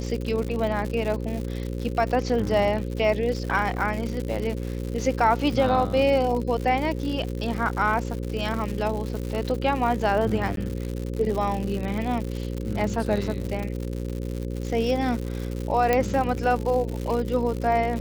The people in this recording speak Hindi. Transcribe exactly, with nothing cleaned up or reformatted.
सिक्योरिटी बना के रखूं कि पता चल जाए टेररिस्ट आने से पहले। जैसे काफ़ी जगहों पे होता है ना कि यहाँ आ सकते हैं, हमला हो सकता है, तो क्या वहाँ ज़्यादा ध्यान दिलवाऊंगी मैं, है ना, ऐसा कर सही है। सकते हैं। सही है ना। और ऐसा मतलब वो वो जो होता है